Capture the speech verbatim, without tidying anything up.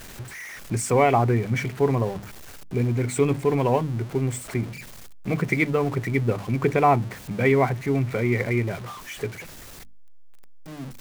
للسواقه العاديه مش الفورمولا واحد، لان دركسيون الفورمولا واحد بيكون مستطيل. ممكن تجيب ده وممكن تجيب ده، وممكن تلعب باي واحد فيهم في اي اي لعبه مش تفرق.